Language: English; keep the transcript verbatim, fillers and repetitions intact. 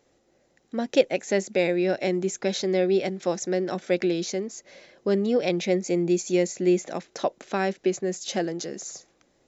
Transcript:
market access barrier and discretionary enforcement of regulations were new entrants in this year's list of top five business challenges